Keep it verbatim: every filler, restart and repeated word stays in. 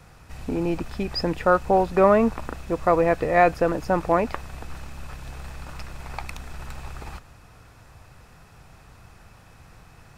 You need to keep some charcoals going. You'll probably have to add some at some point.